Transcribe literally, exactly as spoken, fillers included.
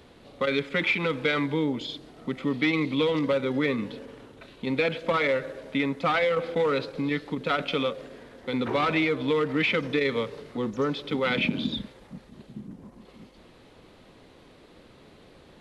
by the friction of bamboos which were being blown by the wind. In that fire, the entire forest near Kutachala and the body of Lord Rishabdeva were burnt to ashes.